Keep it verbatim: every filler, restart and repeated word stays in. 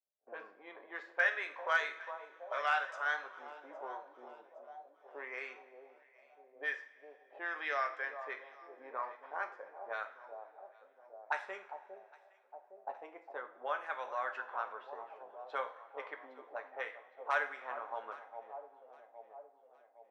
Because you know, you're spending quite a lot of time with these people who create this purely authentic, you know, content. Yeah. I think I think it's to, one, have a larger conversation. So it could be like, hey, how do we handle homelessness?